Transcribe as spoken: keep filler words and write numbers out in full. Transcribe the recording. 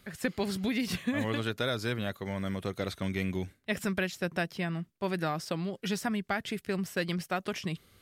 Chce povzbudiť. A možno, že teraz je v nejakom motorkárskom gangu. Ja chcem prečítať Tatianu. Povedala som mu, že sa mi páči film sedem statočných